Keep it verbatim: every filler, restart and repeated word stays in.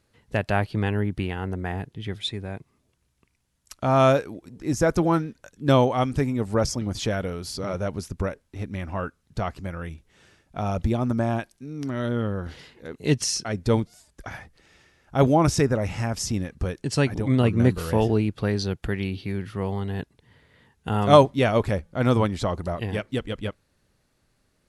That documentary Beyond the Mat. Did you ever see that? Uh, is that the one? No, I'm thinking of Wrestling with Shadows. Uh, that was the Bret Hitman Hart documentary. Uh, Beyond the Mat. Uh, it's. I don't. I, I want to say that I have seen it, but it's like I don't like Mick Foley it. plays a pretty huge role in it. Um, oh yeah, okay. I know the one you're talking about. Yeah. Yep, yep, yep, yep.